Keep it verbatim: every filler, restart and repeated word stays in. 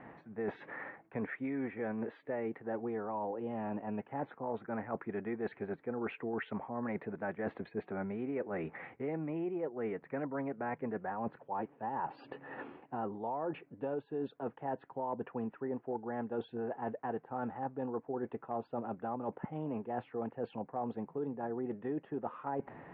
this confusion state that we are all in, and the cat's claw is going to help you to do this because it's going to restore some harmony to the digestive system immediately. Immediately. It's going to bring it back into balance quite fast. Uh, large doses of cat's claw, between three and four gram doses at, at a time, have been reported to cause some abdominal pain and gastrointestinal problems, including diarrhea, due to the high